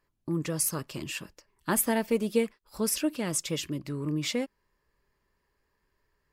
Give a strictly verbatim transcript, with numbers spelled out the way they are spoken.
اونجا ساکن شد. از طرف دیگه خسرو که از چشم دور میشه